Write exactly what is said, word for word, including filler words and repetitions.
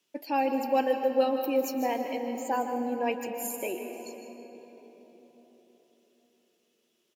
Retired is one of the wealthiest men in the southern United States.